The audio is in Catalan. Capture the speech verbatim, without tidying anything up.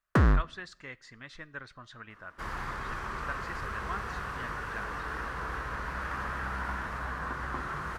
Causes que eximeixen de responsabilitat. Circumstàncies atenuants i agreujants.